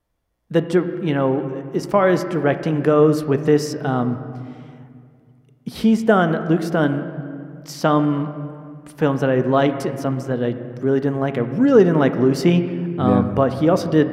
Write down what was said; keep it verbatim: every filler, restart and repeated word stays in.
The, you know, as far as directing goes with this, um, he's done, Luke's done some films that I liked and some that I really didn't like. I really didn't like Lucy, um, yeah. but he also did